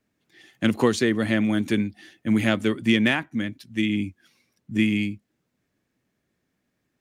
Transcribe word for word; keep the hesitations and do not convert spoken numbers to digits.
And of course, Abraham went and and we have the the enactment, the the